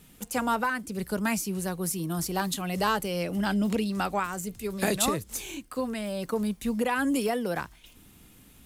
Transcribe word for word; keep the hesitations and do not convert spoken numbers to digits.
Portiamo avanti, perché ormai si usa così, no? Si lanciano le date un anno prima quasi più o meno, eh, certo. come, come i più grandi. E allora